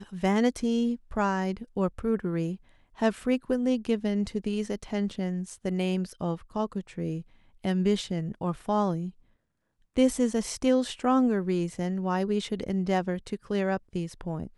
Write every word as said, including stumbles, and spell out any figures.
vanity, pride, or prudery have frequently given to these attentions the names of coquetry, ambition, or folly. This is a still stronger reason why we should endeavor to clear up these points.